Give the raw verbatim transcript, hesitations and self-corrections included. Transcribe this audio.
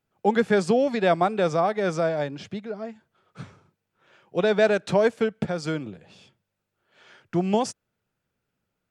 Ungefähr so wie der Mann, der sage, er sei ein Spiegelei? Oder wäre der Teufel persönlich? Du musst